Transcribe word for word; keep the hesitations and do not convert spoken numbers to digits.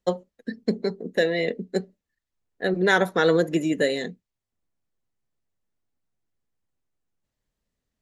طب تمام. بنعرف معلومات جديدة يعني.